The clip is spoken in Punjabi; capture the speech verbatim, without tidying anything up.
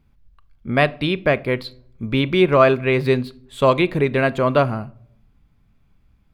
ਮੈਂ ਤੀਹ packets B B royal raisins ਸੌਗੀ ਖਰੀਦਣਾ ਚਾਹੁੰਦਾ ਹਾਂ।